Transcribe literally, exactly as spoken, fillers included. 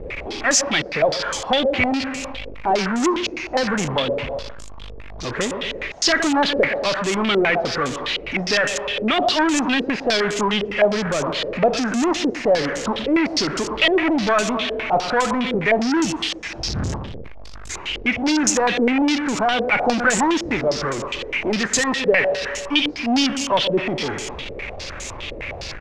ask myself, how can I reach everybody? Okay? Second aspect of the human rights approach is that not only is necessary to reach everybody, but is necessary to answer to everybody according to their needs. It means that we need to have a comprehensive approach in the sense that each need of the people